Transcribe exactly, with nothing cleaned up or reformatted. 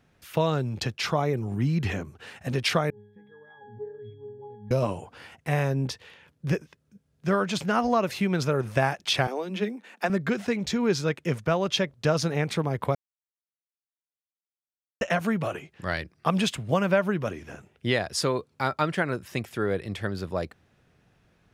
fun to try and read him and to try and figure out where he would want to go. And the, there are just not a lot of humans that are that challenging. And the good thing too is, like, if Belichick doesn't answer my question, everybody, right? I'm just one of everybody then. Yeah. So I, I'm trying to think through it in terms of, like,